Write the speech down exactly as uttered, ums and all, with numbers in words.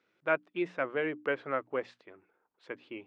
"That is a very personal question," said he.